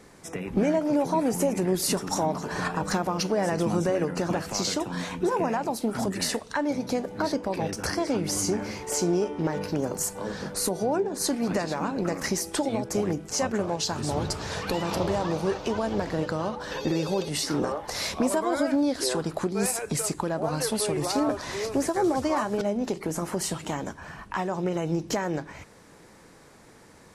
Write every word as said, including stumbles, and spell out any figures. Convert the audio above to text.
Mélanie Laurent ne cesse de nous surprendre. Après avoir joué à l'ado rebelle au cœur d'artichaut, la voilà dans une production américaine indépendante très réussie, signée Mike Mills. Son rôle, celui d'Anna, une actrice tourmentée mais diablement charmante, dont va tomber amoureux Ewan McGregor, le héros du film. Mais avant de revenir sur les coulisses et ses collaborations sur le film, nous avons demandé à Mélanie quelques infos sur Cannes. Alors Mélanie, Cannes,